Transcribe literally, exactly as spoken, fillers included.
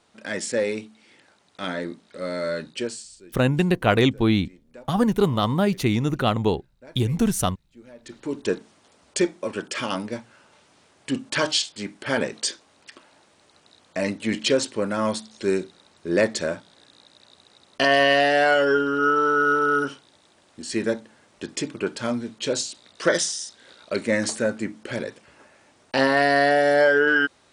ഫ്രണ്ടിന്റെ കടയിൽ പോയി അവൻ ഇത്ര നന്നായി ചെയ്യുന്നത് കാണുമ്പോ എന്തൊരു You see that the tip of the tongue just press against the palate.